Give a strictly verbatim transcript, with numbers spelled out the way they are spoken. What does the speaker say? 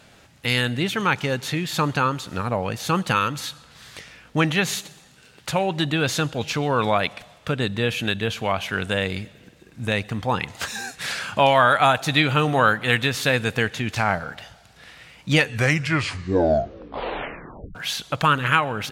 And these are my kids who sometimes, not always, sometimes, when just told to do a simple chore like put a dish in a dishwasher, they they complain. Or uh, to do homework, they just say that they're too tired. Yet they just want upon hours